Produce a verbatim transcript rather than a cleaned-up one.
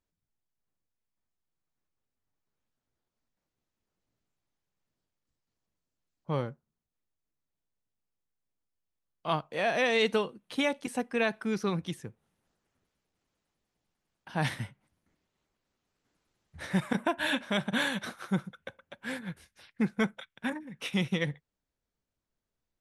はい。あ、いや、いやえっと、欅桜空想の木っすよ。はい。け